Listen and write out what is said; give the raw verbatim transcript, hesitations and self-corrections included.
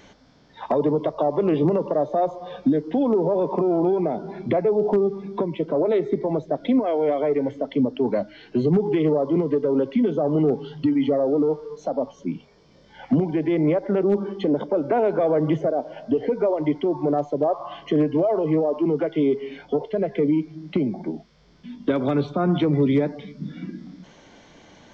او د متقابل ژمنو پر اساس له ټولو هغه کړو نه ډډه وکړو کوم چې کولی شي په مستقیمه او یا غیر مستقیمه توګه زموږ د هیوادونو د دولتي نظامونو د ویجاړولو سبب شي. موږ د دې نیت لرو چې له خپل دغه ګاونډي سره د ښه ګاونډیتوب مناسبات چې د دواړو هیوادونو ګټې غوښتنه کوي ټینګ کړو. د افغانستان جمهوریت